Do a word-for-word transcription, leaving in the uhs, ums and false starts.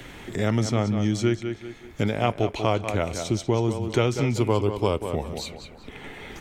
Amazon Music, and Apple Podcasts, as well as dozens of other platforms.